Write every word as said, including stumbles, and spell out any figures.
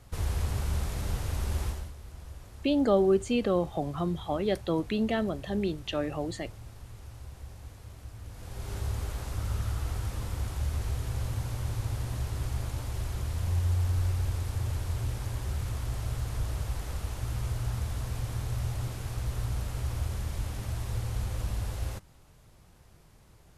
邊個會知道紅磡海逸道邊間雲吞麵最好食